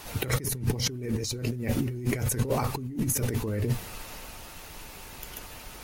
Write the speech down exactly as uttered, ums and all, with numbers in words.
Etorkizun posible desberdinak irudikatzeko akuilu izateko ere.